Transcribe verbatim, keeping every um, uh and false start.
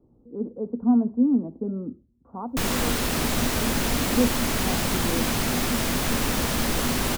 it, it's a common theme that's been propagated.